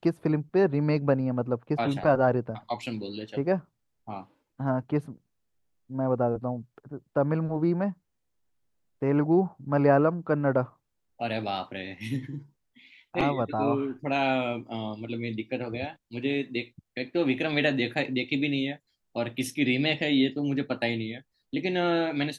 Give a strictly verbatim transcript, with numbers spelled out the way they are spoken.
किस फिल्म पे रीमेक बनी है, मतलब किस फिल्म अच्छा, पे आधारित है। ऑप्शन बोल दे चल। ठीक है। हाँ। हाँ किस, मैं बता देता हूँ। तमिल मूवी में, तेलुगु, मलयालम, कन्नड़ा। अरे बाप रे नहीं, हाँ ये बताओ। तो थोड़ा अ, मतलब ये दिक्कत हो गया मुझे। देख, एक तो विक्रम वेड़ा देखा देखी भी नहीं है, और किसकी रीमेक है ये तो मुझे पता ही नहीं है। लेकिन अ, मैंने